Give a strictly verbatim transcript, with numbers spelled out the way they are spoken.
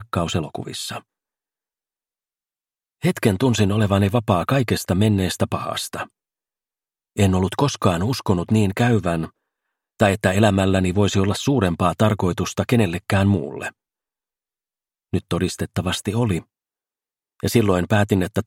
rakkauselokuvissa. Hetken tunsin olevani vapaa kaikesta menneestä pahasta. En ollut koskaan uskonut niin käyvän, tai että elämälläni voisi olla suurempaa tarkoitusta kenellekään muulle. Nyt todistettavasti oli, ja silloin päätin, että